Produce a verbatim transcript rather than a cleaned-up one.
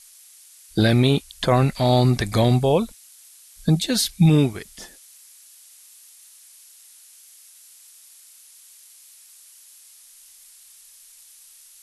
Let me turn on the gumball and just move it.